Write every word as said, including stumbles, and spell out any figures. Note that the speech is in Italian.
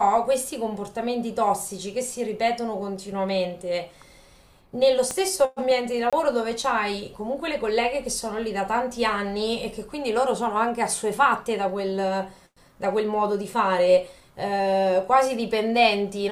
ho questi comportamenti tossici che si ripetono continuamente nello stesso ambiente di lavoro, dove c'hai comunque le colleghe che sono lì da tanti anni e che quindi loro sono anche assuefatte da quel, da quel modo di fare, eh, quasi dipendenti,